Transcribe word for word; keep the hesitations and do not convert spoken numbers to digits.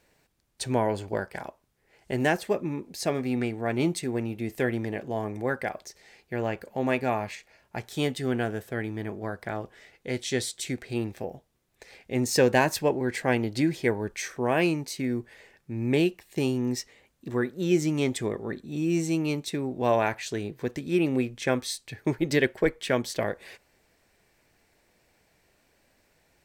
tomorrow's workout. And that's what some of you may run into when you do thirty minute long workouts. You're like, oh my gosh, I can't do another thirty minute workout. It's just too painful. And so that's what we're trying to do here. We're trying to make things, we're easing into it. We're easing into, well, actually, with the eating, we jumped, we did a quick jump start.